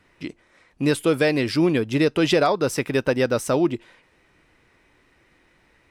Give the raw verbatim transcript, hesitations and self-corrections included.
Nestor Werner Júnior, diretor-geral da Secretaria da Saúde,